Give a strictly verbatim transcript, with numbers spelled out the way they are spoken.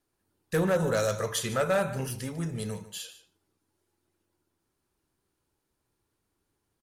Té una durada aproximada d'uns díhuit minuts.